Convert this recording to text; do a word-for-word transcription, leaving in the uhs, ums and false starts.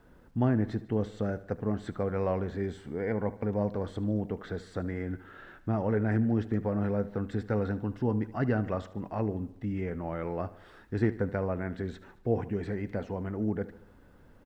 Mainitsit tuossa, että pronssikaudella oli siis, Eurooppa oli valtavassa muutoksessa, niin mä olin näihin muistiinpanoihin laittanut siis tällaisen kuin Suomi ajanlaskun alun tienoilla, ja sitten tällainen siis Pohjois- ja Itä-Suomen uudet